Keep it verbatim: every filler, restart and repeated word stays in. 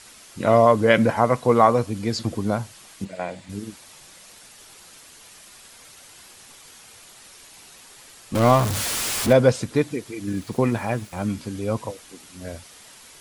اه بي- بيحرك كل عضلة الجسم كلها. ده جميل. اه لا بس بتفرق في, ال- في كل حاجة يا عم، في اللياقة وفي ال-